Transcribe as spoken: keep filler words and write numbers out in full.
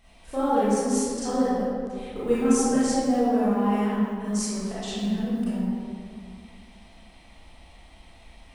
Father insisted to live it, but we mustn't let him know where I am, else he'll fetch me home again.